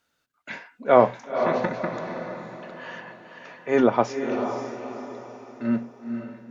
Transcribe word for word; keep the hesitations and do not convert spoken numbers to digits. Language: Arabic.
اه. ايه اللي حصل؟ مم.